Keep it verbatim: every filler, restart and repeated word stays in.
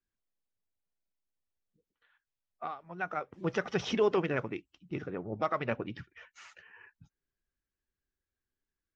あ、もうなんか、むちゃくちゃ素人みたいなこと言っていいですかね。もうバカみたいなこと言ってくる。